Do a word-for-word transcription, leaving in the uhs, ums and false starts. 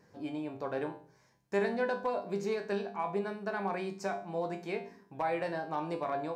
ഇനിയും തുടരും. തിരഞ്ഞെടുപ്പ് വിജയത്തിൽ അഭിനന്ദനമറിയിച്ച മോദിക്ക് ബൈഡന് നന്ദി പറഞ്ഞു.